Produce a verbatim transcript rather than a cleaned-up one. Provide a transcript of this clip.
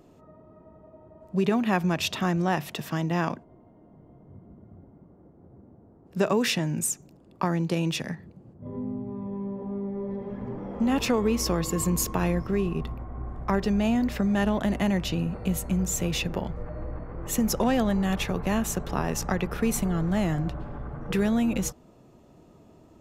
We don't have much time left to find out. The oceans are in danger. Natural resources inspire greed. Our demand for metal and energy is insatiable. Since oil and natural gas supplies are decreasing on land, drilling is